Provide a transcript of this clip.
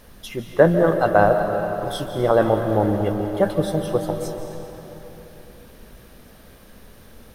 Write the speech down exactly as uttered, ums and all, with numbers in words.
Monsieur Damien Abad, pour soutenir l'amendement numéro quatre cent soixante-sept.